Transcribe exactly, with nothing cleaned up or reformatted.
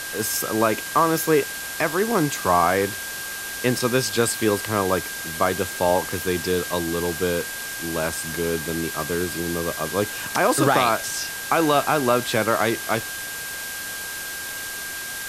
it's like, honestly, everyone tried, and so this just feels kind of like by default because they did a little bit less good than the others, even though the other, like, I also right. thought I love I love Cheddar. I I